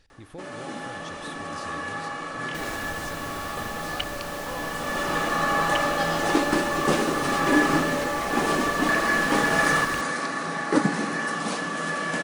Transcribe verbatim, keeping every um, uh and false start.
He formed old friendships with the sailors.